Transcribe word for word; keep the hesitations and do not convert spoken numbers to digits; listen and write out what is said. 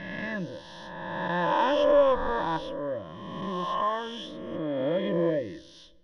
Kansas.